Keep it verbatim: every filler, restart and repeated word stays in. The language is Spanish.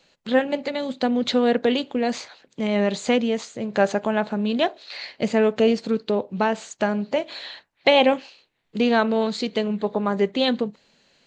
Realmente me gusta mucho ver películas, eh, ver series en casa con la familia. Es algo que disfruto bastante, pero digamos, si tengo un poco más de tiempo.